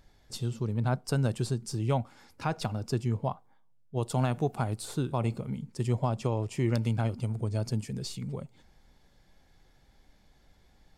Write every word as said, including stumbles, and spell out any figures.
起诉书里面他真的就是只用他讲的这句话，我从来不排斥暴力革命，这句话就去认定他有颠覆国家政权的行为。